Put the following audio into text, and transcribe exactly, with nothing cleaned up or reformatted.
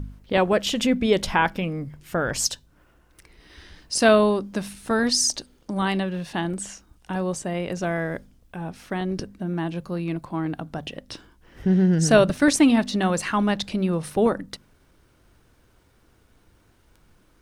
Yeah, what should you be attacking first? So the first line of defense, I will say, is our uh, friend, the magical unicorn, a budget. So the first thing you have to know is how much can you afford?